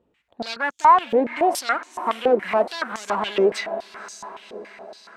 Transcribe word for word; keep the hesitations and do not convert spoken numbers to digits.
लगातार वृद्धि सँ हमर घाटा भ रहल अछि।